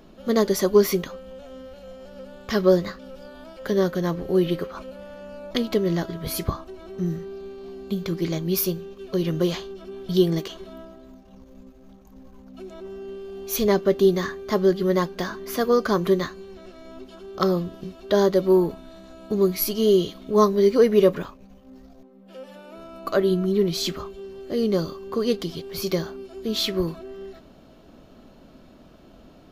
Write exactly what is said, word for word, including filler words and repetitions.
Manakta Sagosino Tabana Kana Kanabu Oirigaba Item the Lucky Basibo Hm Into Gilan missing Oirambaya Ying Lake Sinapatina Tabulgi Manakta Sagol Kamtuna Um Dadabu Umang Sigi Wang Malaki Oibirabro Kari Minu Shibo I know Go get Gigit Basida Shibu